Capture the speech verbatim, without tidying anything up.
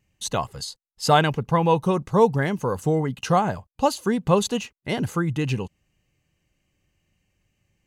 Office. Sign up with promo code PROGRAM for a four-week trial, plus free postage and a free digital.